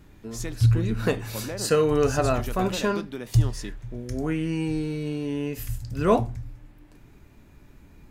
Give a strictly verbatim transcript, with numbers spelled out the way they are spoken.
So we will have a function withdraw